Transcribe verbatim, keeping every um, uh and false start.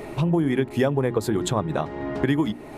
황보유이를 귀양 보낼 것을 요청합니다. 그리고 이